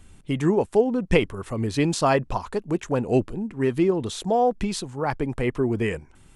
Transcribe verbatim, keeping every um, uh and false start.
He drew a folded paper from his inside pocket, which, when opened, revealed a small piece of wrapping paper within.